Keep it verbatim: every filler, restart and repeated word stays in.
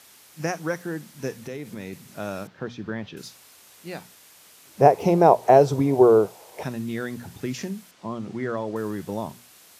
that record that Dave made, uh, Curse Your Branches. Yeah. That came out as we were kind of nearing completion on We Are All Where We Belong.